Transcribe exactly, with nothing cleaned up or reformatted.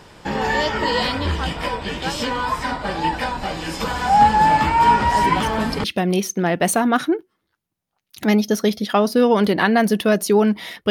Also was könnte ich beim nächsten Mal besser machen, wenn ich das richtig raushöre? Und in anderen Situationen